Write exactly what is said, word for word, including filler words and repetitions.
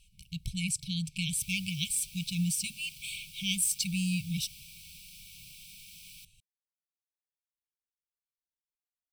a place called Gas Vegas, which I'm assuming has to be